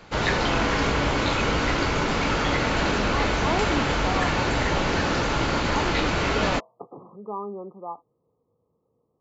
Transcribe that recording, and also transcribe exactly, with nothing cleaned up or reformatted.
Going into that